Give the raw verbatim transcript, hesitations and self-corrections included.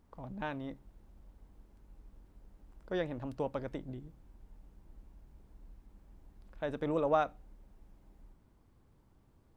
ก่อนหน้านี้ก็ยังเห็นทำตัวปกติดีใครจะไปรู้แล้วว่า